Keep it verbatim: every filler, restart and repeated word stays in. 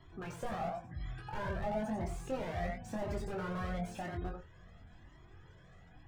myself, um, I wasn't as scared, so I just went online and started looking